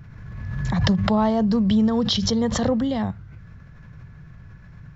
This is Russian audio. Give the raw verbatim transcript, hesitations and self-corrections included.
А тупая дубина учительница рубля.